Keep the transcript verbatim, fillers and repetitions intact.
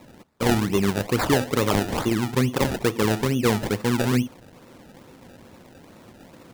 Egli veniva così a trovarsi in contrasto con le tendenze fondamentali